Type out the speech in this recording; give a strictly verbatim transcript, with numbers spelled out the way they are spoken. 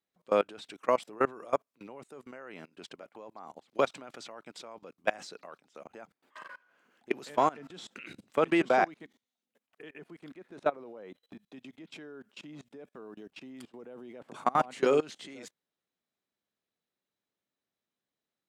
uh, just across the river up north of Marion, just about twelve miles. West Memphis, Arkansas, but Bassett, Arkansas. Yeah. It was and, fun. And just, fun and being just back. So we can, if we can get this out of the way, did, did you get your cheese dip or your cheese, whatever you got from Poncho's? Poncho's cheese